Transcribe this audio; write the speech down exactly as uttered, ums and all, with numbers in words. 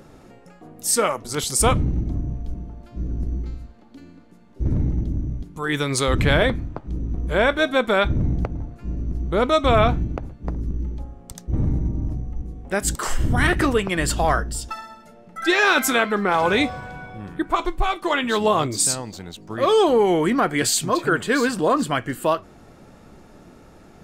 So, position this up. Breathing's okay. Eh, ba ba ba. Ba ba ba. That's crackling in his heart. Yeah, it's an abnormality. Hmm. You're popping popcorn in your lungs. Sounds in his breathing. Oh, he might be a smoker too. His lungs might be fucked.